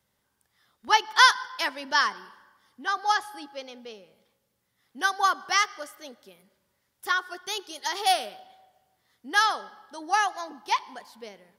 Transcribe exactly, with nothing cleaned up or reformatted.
Wake up, everybody. No more sleeping in bed. No more backwards thinking. Time for thinking ahead. No, the world won't get much better.